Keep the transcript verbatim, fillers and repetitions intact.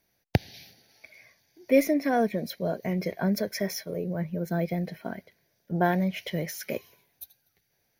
This intelligence work ended unsuccessfully when he was identified, but managed to escape.